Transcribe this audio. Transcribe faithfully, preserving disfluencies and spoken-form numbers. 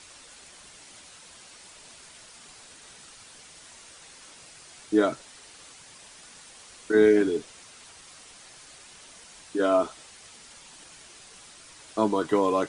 Yeah. Really? Yeah. Oh my god, I